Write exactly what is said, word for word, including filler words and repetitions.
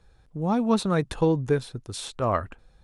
Why wasn't I told this at the start?